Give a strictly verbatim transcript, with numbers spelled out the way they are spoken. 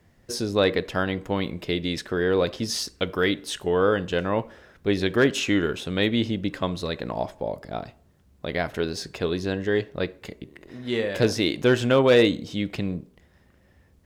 This is like a turning point in K D's career. Like, he's a great scorer in general, but he's a great shooter. So maybe he becomes like an off-ball guy, like after this Achilles injury. Like, yeah, because he there's no way you can